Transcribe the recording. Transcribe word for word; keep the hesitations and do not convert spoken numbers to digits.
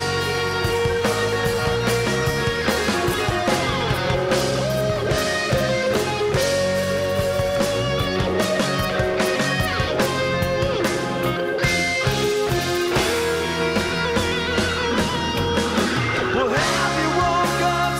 Well, have you woke up